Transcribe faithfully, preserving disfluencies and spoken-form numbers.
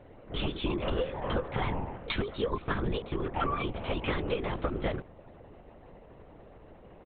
Kitchen here, Doctor. Treat your family to a great take and dinner from them.